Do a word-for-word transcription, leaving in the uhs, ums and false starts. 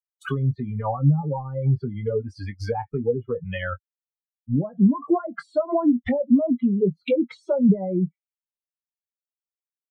screen so you know I'm not lying, so you know this is exactly what is written there. What looked like someone's pet monkey escaped Sunday